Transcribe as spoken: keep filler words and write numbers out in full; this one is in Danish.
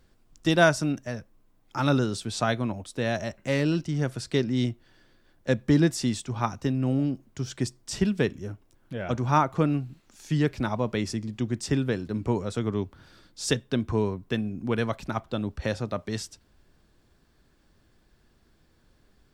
det der er sådan er anderledes ved Psychonauts, det er, at alle de her forskellige abilities, du har, det er nogen, du skal tilvælge. Yeah. Og du har kun fire knapper, basically. Du kan tilvælge dem på, og så kan du sætte dem på den whatever knap, der nu passer dig bedst.